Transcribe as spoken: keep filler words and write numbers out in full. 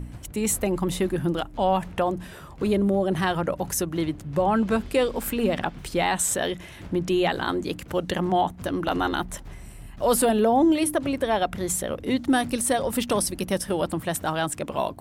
Den kom tjugo arton och genom åren här har det också blivit barnböcker och flera pjäser. Meddelan gick på Dramaten bland annat. Och så en lång lista på litterära priser och utmärkelser och förstås, vilket jag tror att de flesta har ganska bra